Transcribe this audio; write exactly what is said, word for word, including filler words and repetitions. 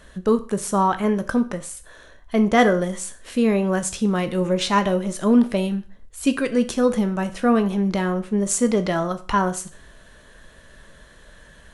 both the saw and the compass, and Daedalus, fearing lest he might overshadow his own fame, secretly killed him by throwing him down from the citadel of Pallas.